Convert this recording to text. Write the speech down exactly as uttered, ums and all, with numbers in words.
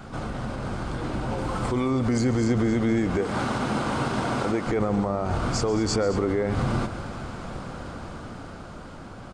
Full busy busy busy busy ಇದ್ದೆ. ಅದಕ್ಕೆ ನಮ್ಮ ಸೌದಿ ಸಾಹೇಬ್ರಿಗೆ